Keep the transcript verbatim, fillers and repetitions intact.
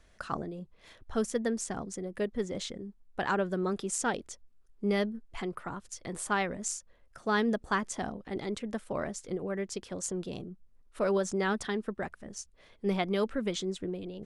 colony posted themselves in a good position, but out of the monkey's sight. Nib, Pencroft, and Cyrus climbed the plateau and entered the forest in order to kill some game, for it was now time for breakfast, and they had no provisions remaining